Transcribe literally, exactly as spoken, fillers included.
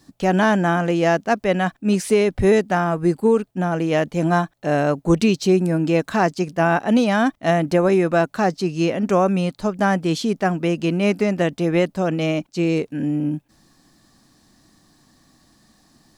Kana nalia tapena mixe pheda wigur nalia thenga gudi che nyongge khajik da ania dewayoba khajigi andromi thopda deshi tangbe ge ne den da dewe thone je